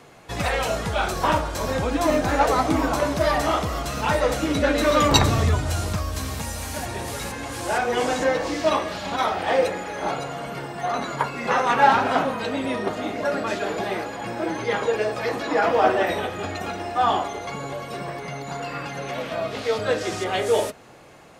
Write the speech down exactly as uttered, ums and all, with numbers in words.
我就他把护身在，还有地的这个要用。来，我们的机动啊，哎，拿完了，用的秘密武器这么卖的呢，两个人才吃两碗呢。哦，你比我更姐姐还弱。